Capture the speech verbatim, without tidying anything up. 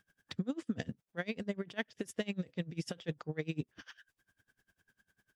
movement, right? And they reject this thing that can be such a great